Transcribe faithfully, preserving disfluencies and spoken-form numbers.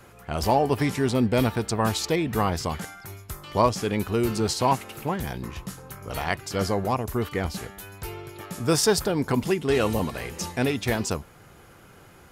has all the features and benefits of our stay-dry socket. Plus, it includes a soft flange that acts as a waterproof gasket. The system completely eliminates any chance of